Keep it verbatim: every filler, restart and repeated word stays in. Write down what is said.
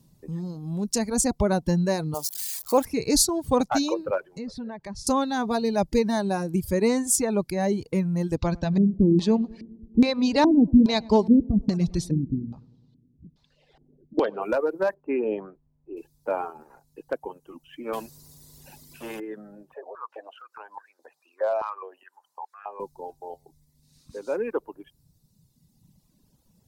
Muchas gracias por atendernos. Jorge, es un fortín, es una casona, vale la pena la diferencia, lo que hay en el departamento de Ullum. ¿Qué mirada tiene Acodepas en este sentido? Bueno, la verdad que esta, esta construcción, eh, según lo que nosotros hemos investigado y hemos tomado como verdadero, porque